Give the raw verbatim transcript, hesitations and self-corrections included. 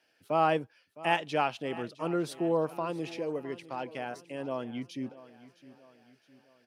five at Josh Neighbors underscore. Find the show wherever you get your podcast and on YouTube.